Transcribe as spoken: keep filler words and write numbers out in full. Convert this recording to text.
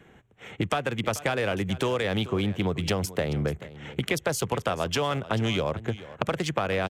Il padre di Pascal era l'editore e amico intimo di John Steinbeck, il che spesso portava Joan a New York a partecipare a